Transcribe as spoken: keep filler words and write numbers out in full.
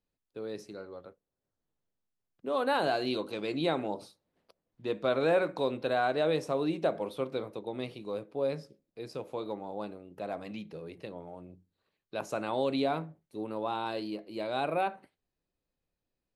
Te voy a decir algo ahora. No, nada, digo que veníamos de perder contra Arabia Saudita, por suerte nos tocó México después. Eso fue como, bueno, un caramelito, ¿viste? Como un- la zanahoria que uno va y, y agarra.